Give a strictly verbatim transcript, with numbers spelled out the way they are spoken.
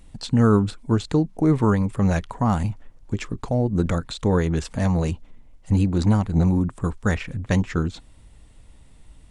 Its nerves were still quivering from that cry, which recalled the dark story of his family, and he was not in the mood for fresh adventures.